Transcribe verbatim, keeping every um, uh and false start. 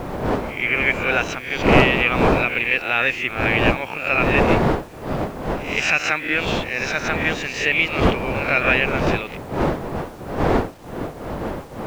Y creo que fue la Champions que llegamos en la, primera, la décima, que llegamos contra la Atleti. Esa Champions, en esa Champions en semis nos tocó contra el Bayern de Ancelotti.